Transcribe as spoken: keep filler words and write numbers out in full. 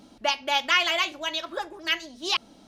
แดกแดกได้ไรได้ทุกวันนี้ก็เพื่อนคุณนั้นอีเหี้ย